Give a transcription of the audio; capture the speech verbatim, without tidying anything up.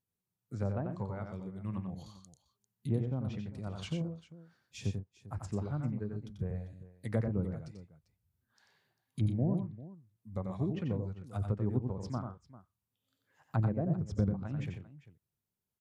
זה עדיין קורה, אבל במינון נמוך. יש לאנשים נטייה לחשוב שהצלחה נמדדת בהגעתי לא הגעתי. אימון במהות שלו על תדירות בעוצמה. אני עדיין מתעצבן בחיים שלי.